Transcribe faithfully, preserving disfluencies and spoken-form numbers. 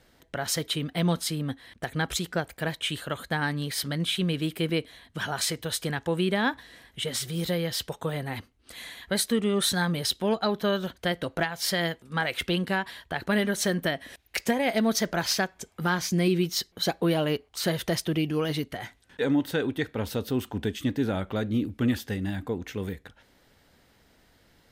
prasečím emocím, tak například kratší chrochtání s menšími výkyvy v hlasitosti napovídá, že zvíře je spokojené. Ve studiu s námi je spoluautor této práce Marek Špinka. Tak pane docente, které emoce prasat vás nejvíc zaujaly, co je v té studii důležité? Emoce u těch prasat jsou skutečně ty základní úplně stejné jako u člověka.